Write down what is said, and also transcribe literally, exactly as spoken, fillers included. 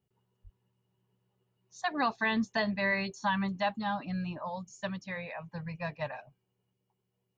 Several friends then buried Simon Dubnow in the old cemetery of the Riga ghetto.